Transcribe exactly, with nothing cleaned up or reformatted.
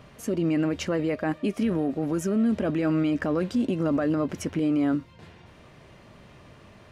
современного человека и тревогу, вызванную проблемами экологии и глобального потепления.